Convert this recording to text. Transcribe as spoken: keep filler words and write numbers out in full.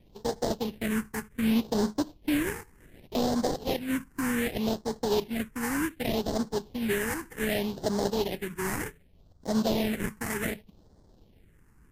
Application fifteen for sixteen, and that led me to a medical coordinator that I was on for two years and a mobile record bureau, and then in progress